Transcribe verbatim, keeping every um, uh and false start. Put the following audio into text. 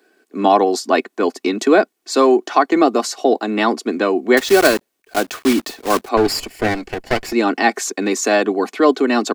models like built into it. So talking about this whole announcement though, we actually got a, a tweet or a post from Perplexity on X, and they said, "We're thrilled to announce our